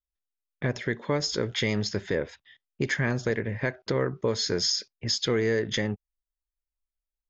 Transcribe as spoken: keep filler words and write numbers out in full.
At the request of James the Fifth, he translated Hector Boece's "Historia Gentium".